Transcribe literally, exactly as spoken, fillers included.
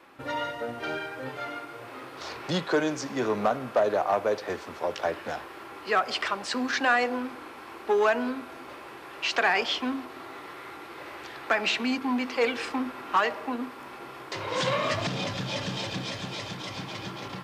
Wie können Sie Ihrem Mann bei der Arbeit helfen, Frau Peitner? Ja, ich kann zuschneiden, bohren, streichen, beim Schmieden mithelfen, halten.